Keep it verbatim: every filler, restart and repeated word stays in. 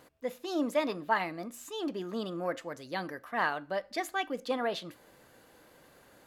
The themes and environments seem to be leaning more towards a younger crowd, but just like with Generation